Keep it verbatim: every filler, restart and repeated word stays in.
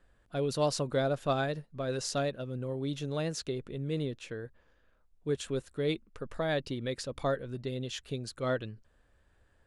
I was also gratified by the sight of a Norwegian landscape in miniature, which with great propriety makes a part of the Danish king's garden.